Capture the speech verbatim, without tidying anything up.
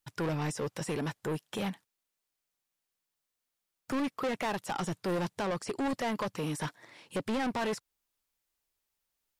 tulevaisuutta silmät tuikkien. Tuikku ja Kärtsä asettuivat taloksi uuteen kotiinsa ja pian paris